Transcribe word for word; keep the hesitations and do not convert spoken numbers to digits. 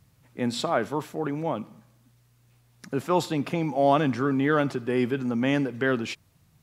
in size. Verse forty-one. The Philistine came on and drew near unto David, and the man that bare the shield